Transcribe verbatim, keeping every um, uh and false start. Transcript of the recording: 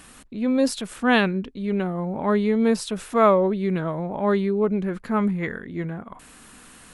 You missed a friend, you know, or you missed a foe, you know, or you wouldn't have come here, you know.